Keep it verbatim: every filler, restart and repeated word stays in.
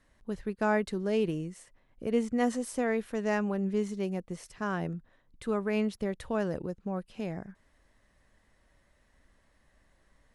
With regard to ladies, it is necessary for them when visiting at this time to arrange their toilet with more care.